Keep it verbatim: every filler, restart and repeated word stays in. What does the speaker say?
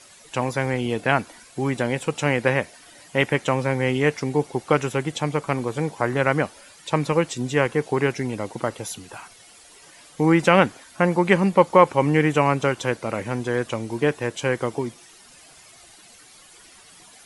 정상회의에 대한 우의장의 초청에 대해 에이펙 정상회의에 중국 국가주석이 참석하는 것은 관례라며 참석을 진지하게 고려 중이라고 밝혔습니다. 우의장은 한국이 헌법과 법률이 정한 절차에 따라 현재의 정국에 대처해가고 있